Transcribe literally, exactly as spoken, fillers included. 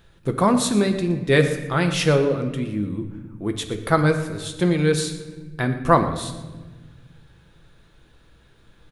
The consummating death I show unto you, which becometh a stimulus and promise.